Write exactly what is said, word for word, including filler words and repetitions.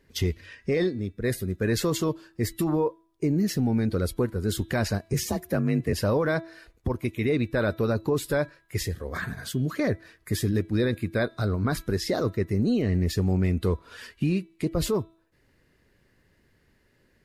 Él, ni presto ni perezoso, estuvo en ese momento a las puertas de su casa, exactamente a esa hora, porque quería evitar a toda costa que se robaran a su mujer, que se le pudieran quitar a lo más preciado que tenía en ese momento. ¿Y qué pasó?